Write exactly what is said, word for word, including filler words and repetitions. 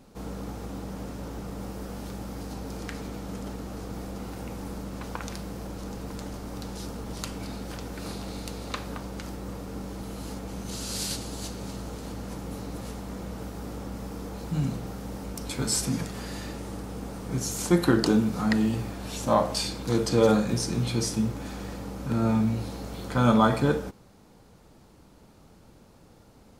Hmm. Interesting. It's thicker than I thought, but uh, it's interesting. Um, kind of like it.